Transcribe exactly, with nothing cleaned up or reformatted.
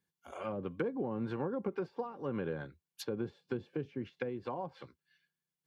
uh, the big ones, and we're going to put the slot limit in. So this, this fishery stays awesome.